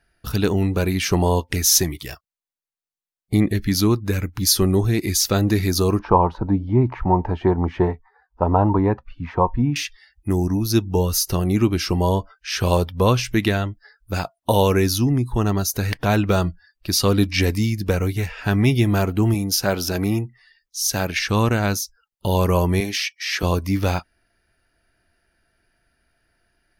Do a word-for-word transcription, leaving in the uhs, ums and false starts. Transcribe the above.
داخل اون برای شما قصه میگم. این اپیزود در بیست و نه اسفند هزار و چهارصد و یک منتشر میشه و من باید پیشاپیش نوروز باستانی رو به شما شاد باش بگم و آرزو میکنم از ته قلبم که سال جدید برای همه مردم این سرزمین سرشار از آرامش، شادی و